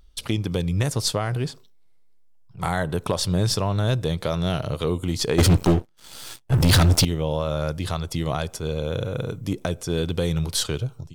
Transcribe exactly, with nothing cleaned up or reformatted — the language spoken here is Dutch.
sprinter ben die net wat zwaarder is. Maar de klassementsrennen, denk aan uh, Roglic, Evenepoel. Die gaan het hier wel, uh, die gaan het hier wel uit, uh, die uit uh, de benen moeten schudden. Want